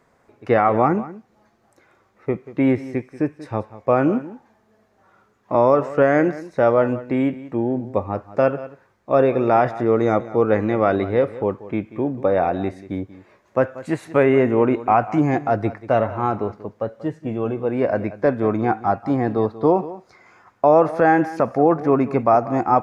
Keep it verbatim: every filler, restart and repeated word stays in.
इक्यावन, fifty six छप्पन और फ्रेंड्स सेवेंटी टू बहत्तर और एक लास्ट जोड़ी आपको रहने वाली है फोर्टी टू बयालीस की। पच्चीस पर ये जोड़ी आती हैं अधिकतर। हाँ दोस्तों, पच्चीस की जोड़ी पर ये अधिकतर जोड़ियाँ आती हैं दोस्तों। और फ्रेंड्स सपोर्ट जोड़ी के बाद में आप